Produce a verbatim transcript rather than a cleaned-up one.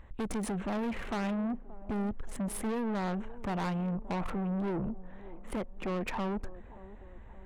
It is a very fine, deep, sincere love that I am offering you," said George Holt.